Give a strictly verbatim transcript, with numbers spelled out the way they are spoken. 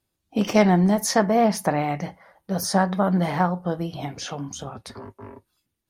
Ik kin him net sa bêst rêde, dat sa dwaande helpe wy him soms wat.